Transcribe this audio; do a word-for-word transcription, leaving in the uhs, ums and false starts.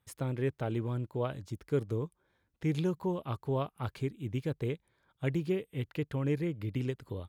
ᱟᱯᱷᱜᱟᱱᱤᱥᱛᱟᱱ ᱨᱮ ᱛᱟᱞᱤᱵᱟᱱ ᱠᱚᱣᱟᱜ ᱡᱤᱛᱠᱟᱹᱨ ᱫᱚ ᱛᱤᱨᱞᱟᱹ ᱠᱚ ᱟᱠᱚᱣᱟᱜ ᱟᱹᱠᱷᱤᱨ ᱤᱫᱤ ᱠᱟᱛᱮ ᱟᱹᱰᱤᱜᱮ ᱮᱴᱠᱮᱴᱚᱲᱮ ᱨᱮᱭ ᱜᱤᱰᱤ ᱞᱮᱫ ᱠᱚᱣᱟ ᱾